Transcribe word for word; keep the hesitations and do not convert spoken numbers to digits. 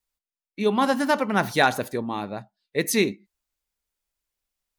η ομάδα δεν θα έπρεπε να βιάζεται αυτή η ομάδα. Έτσι.